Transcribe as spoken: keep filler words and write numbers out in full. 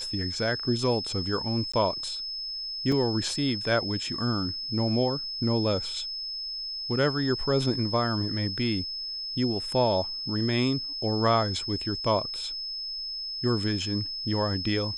the exact results of your own thoughts. You will receive that which you earn, no more, no less. Whatever your present environment may be, you will fall, remain, or rise with your thoughts. Your vision, your ideal,